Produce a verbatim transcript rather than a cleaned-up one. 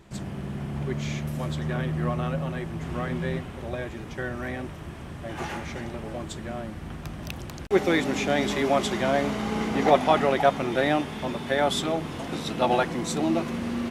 which once again, if you're on uneven terrain there, it allows you to turn around and get the machine level once again. With these machines here, once again, you've got hydraulic up and down on the power cell, because it's a double acting cylinder.